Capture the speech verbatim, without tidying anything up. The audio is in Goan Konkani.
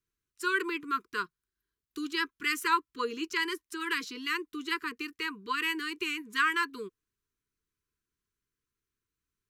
चड मीठ मागता. तुजें प्रेसांव पयलींच्यानच चड आशिल्ल्यान तुजेखातीर तें बरें न्हय तें जाणा तूं.